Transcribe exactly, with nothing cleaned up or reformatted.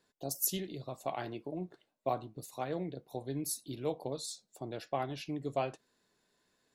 Das Ziel ihrer Vereinigung war die Befreiung der Provinz Ilocos von der spanischen Gewalt.